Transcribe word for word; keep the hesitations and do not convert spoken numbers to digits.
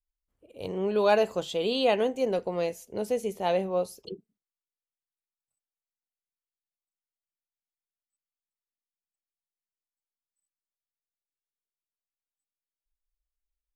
en un lugar de joyería, no entiendo cómo es. No sé si sabes vos.